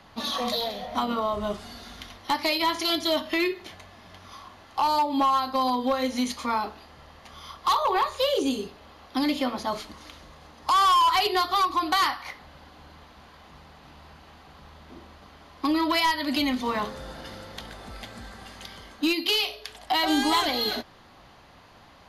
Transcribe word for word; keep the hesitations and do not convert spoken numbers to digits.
I will, I will. Okay, you have to go into a hoop. Oh my god, what is this crap? Oh, that's easy. I'm gonna kill myself. Oh, Aiden, I can't come back. I'm gonna wait at the beginning for you. You get um, gravity.